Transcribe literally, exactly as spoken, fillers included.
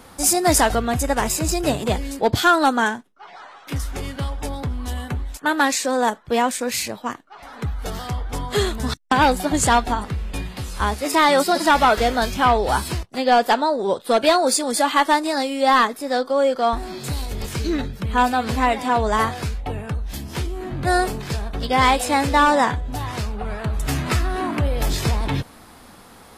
星星的小哥们记得把星星点一点。我胖了吗？妈妈说了不要说实话。我还有宋小宝啊，接下来由宋小宝给你们跳舞啊。那个咱们舞左边五星午休嗨翻天的预约啊，记得勾一勾。嗯，好，那我们开始跳舞啦。嗯，一个来签到的。